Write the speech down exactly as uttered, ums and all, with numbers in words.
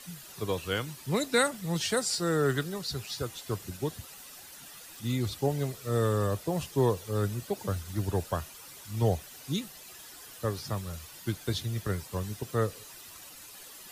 Продолжаем. Ну и да, вот сейчас э, вернемся в шестьдесят четвёртый год и вспомним э, о том, что э, не только Европа, но и та же самая, точнее неправильно сказал, не только